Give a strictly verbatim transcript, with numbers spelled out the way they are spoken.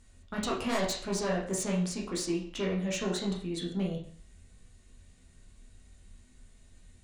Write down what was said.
I took care to preserve the same secrecy during her short interviews with me.